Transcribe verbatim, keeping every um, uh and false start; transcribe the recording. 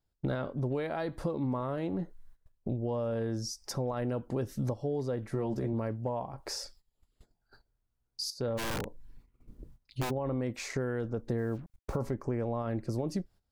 Now, the way I put mine was to line up with the holes I drilled in my box. So you want to make sure that they're perfectly aligned, because once you